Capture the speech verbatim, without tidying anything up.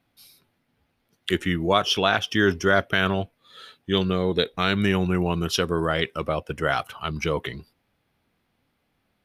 If you watched last year's draft panel, you'll know that I'm the only one that's ever right about the draft. I'm joking.